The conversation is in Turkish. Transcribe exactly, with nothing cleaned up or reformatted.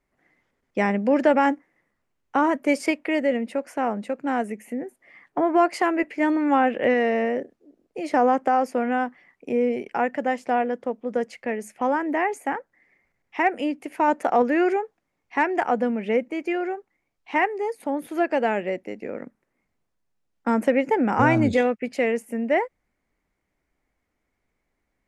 Yani burada ben, aa, teşekkür ederim, çok sağ olun, çok naziksiniz. Ama bu akşam bir planım var. Ee, İnşallah daha sonra e, arkadaşlarla toplu da çıkarız falan dersem, hem iltifatı alıyorum, hem de adamı reddediyorum, hem de sonsuza kadar reddediyorum. Anlatabildim mi? Aynı Yani cevap içerisinde.